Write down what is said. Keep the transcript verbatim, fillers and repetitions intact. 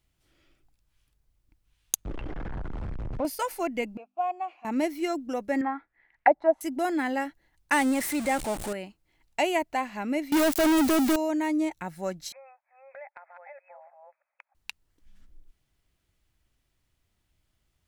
Osofo ɖe gbeƒã na hameviwo gblɔ bena etsɔ si gbɔna la anye fiɖakɔkɔe eyata hameviwo ƒe nudodowo nanye avɔ dzĩ kple avɔ yibɔ.